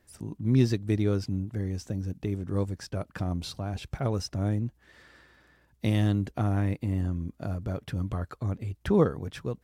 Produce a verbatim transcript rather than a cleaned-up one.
music videos and various things at davidrovics.com slash Palestine. And I am about to embark on a tour, which will